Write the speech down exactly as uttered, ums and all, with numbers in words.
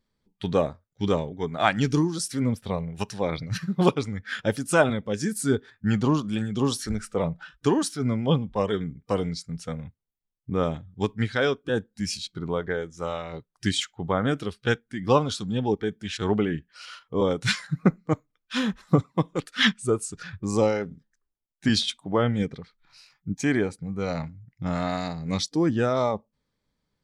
туда, куда угодно. А, недружественным странам, вот важно. Важны официальные позиции недруж... для недружественных стран. Дружественным можно по, ры... по рыночным ценам. Да, вот Михаил пять тысяч предлагает за тысячу кубометров. пять тысяч... Главное, чтобы не было пять тысяч рублей. Вот. Вот. За... за тысячу кубометров. Интересно, да. А, на что я